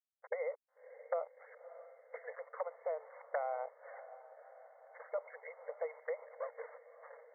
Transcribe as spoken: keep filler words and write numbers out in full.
bit, but it's common sense that discussion is the same thing.